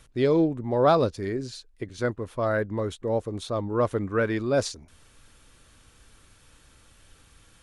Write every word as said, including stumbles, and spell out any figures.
The old moralities exemplified most often some rough and ready lesson.